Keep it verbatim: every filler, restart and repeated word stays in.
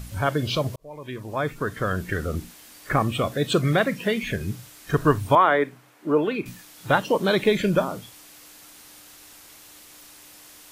having some quality of life returned to them comes up. It's a medication to provide relief. That's what medication does.